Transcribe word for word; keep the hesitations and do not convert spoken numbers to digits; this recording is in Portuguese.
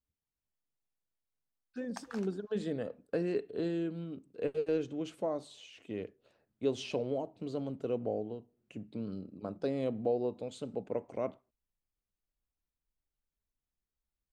Sim, sim, mas imagina, é- é- é as duas faces, que é, eles são ótimos a manter a bola, tipo, mantêm a bola, estão sempre a procurar.